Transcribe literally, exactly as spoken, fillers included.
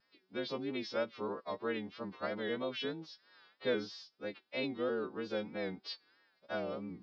there's something to be said for operating from primary emotions, because, like, anger, resentment, um,